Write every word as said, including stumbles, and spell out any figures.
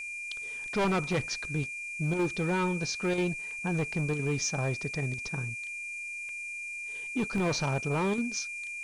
Drawn objects can be moved around the screen and they can be resized at any time. You can also add lines